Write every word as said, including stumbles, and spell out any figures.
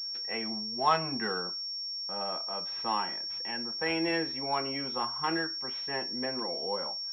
a wonder uh, of science. And the thing is, you want to use one hundred percent mineral oil.